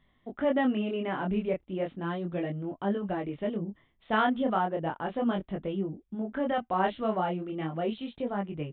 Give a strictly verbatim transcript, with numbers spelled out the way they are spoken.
ಮುಖದ ಮೇಲಿನ ಅಭಿವ್ಯಕ್ತಿಯ ಸ್ನಾಯುಗಳನ್ನು ಅಲುಗಾಡಿಸಲು ಸಾಧ್ಯವಾಗದ ಅಸಮರ್ಥತೆಯು ಮುಖದ ಪಾರ್ಶ್ವವಾಯುವಿನ ವೈಶಿಷ್ಟ್ಯವಾಗಿದೆ.